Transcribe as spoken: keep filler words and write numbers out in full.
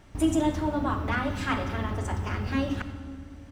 จริงๆแล้วโทรมาบอกได้ค่ะเดี๋ยวทางเราจะจัดการให้ค่ะ